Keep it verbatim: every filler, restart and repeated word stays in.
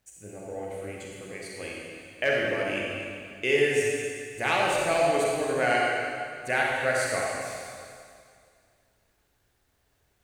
the number one free agent for basically everybody, is Dallas Cowboys quarterback Dak Prescott.